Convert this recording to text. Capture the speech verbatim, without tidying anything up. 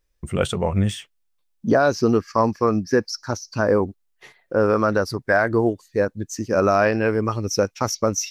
Vielleicht aber auch nicht. Ja, so eine Form von Selbstkasteiung, äh, wenn man da so Berge hochfährt mit sich alleine. Wir machen das seit fast zwanzig